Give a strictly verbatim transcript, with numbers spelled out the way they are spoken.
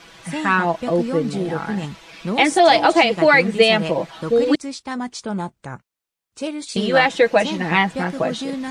how open they are. And so like, okay, for example, when you asked your question, I asked my question.